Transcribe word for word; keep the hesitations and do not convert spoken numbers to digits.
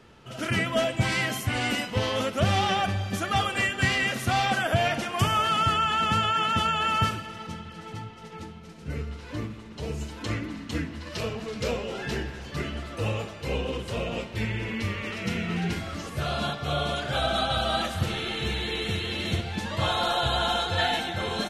Кривонісий Богдан, славний лицар гетьман. Гострий давнявий, битва козаки. Запорожці, маленьку